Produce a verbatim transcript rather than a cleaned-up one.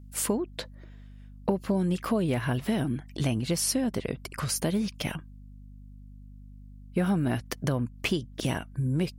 fot och på Nicoya-halvön längre söderut i Costa Rica. Jag har mött de pigga, mycket